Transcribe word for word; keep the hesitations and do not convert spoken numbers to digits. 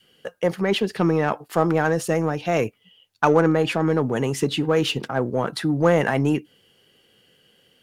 information was coming out from Giannis saying like, hey, I want to make sure I'm in a winning situation. I want to win. I need